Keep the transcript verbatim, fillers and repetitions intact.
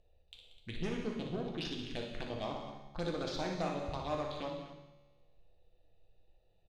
Mit Hilfe von Hochgeschwindigkeitskameras konnte man das scheinbare Paradoxon